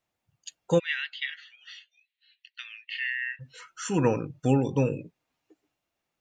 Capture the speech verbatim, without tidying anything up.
沟芽田鼠属等之数种哺乳动物。